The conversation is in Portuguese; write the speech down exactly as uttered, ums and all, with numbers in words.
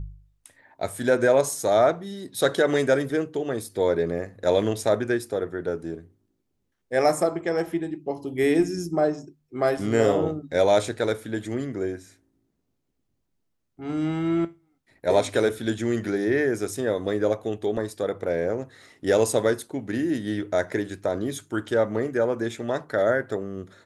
A filha dela sabe, só que a mãe dela inventou uma história, né? Ela não sabe da história verdadeira. Ela sabe que ela é filha de portugueses, mas, mas não. Não, ela acha que ela é filha de um inglês. Hum, Ela acha que ela é entendi. filha de um inglês, assim, a mãe dela contou uma história pra ela, e ela só vai descobrir e acreditar nisso porque a mãe dela deixa uma carta, um,